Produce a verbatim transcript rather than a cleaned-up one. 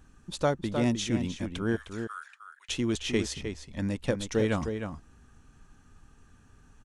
Stark began, began shooting, shooting at the rear, which he was chasing, chasing and they kept and they straight, kept straight on. on.